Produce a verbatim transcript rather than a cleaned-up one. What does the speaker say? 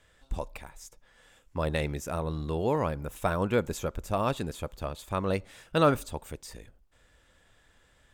podcast. My name is Alan Law. I'm the founder of This Reportage and This Reportage family, and I'm a photographer too.